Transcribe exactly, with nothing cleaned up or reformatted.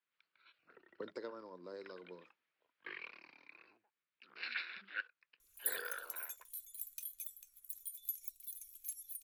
وانت كمان والله. ايه الاخبار؟